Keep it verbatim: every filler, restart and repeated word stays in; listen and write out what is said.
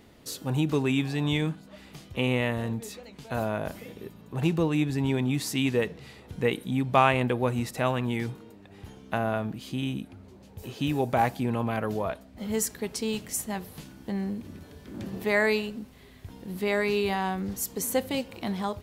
When he believes in you, and uh, when he believes in you, and you see that that you buy into what he's telling you, um, he he will back you no matter what. His critiques have been very, very um, specific and helpful.